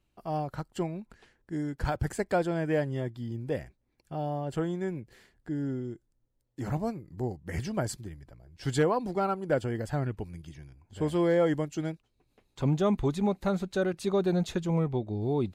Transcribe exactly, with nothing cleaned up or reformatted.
아, 각종 그 가, 백색 가전에 대한 이야기인데 아, 저희는 그 여러 번 뭐 매주 말씀드립니다만 주제와 무관합니다. 저희가 사연을 뽑는 기준은. 네. 소소해요. 이번 주는. 점점 보지 못한 숫자를 찍어대는 체중을 보고